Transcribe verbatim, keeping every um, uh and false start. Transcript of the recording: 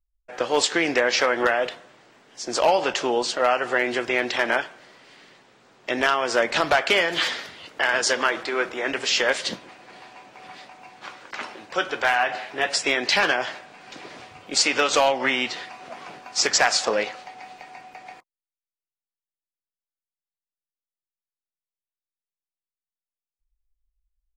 The whole screen there showing red, since all the tools are out of range of the antenna. And now as I come back in, as I might do at the end of a shift, and put the bag next to the antenna, you see those all read successfully.